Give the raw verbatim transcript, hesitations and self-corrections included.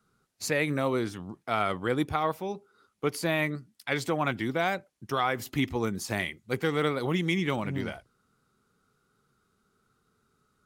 Saying no is uh, really powerful, but saying, I just don't want to do that drives people insane. Like, they're literally like, what do you mean you don't want to do Mhm. that?